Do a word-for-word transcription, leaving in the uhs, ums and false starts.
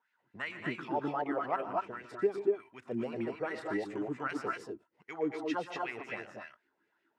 Now you can call them on your running insurance too, with the Maybe Price Booster for Progressive. It works just the way it sounds.